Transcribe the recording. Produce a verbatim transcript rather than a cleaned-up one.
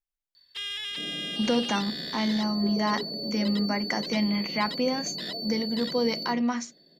Dotan a la unidad de embarcaciones rápidas del grupo de armas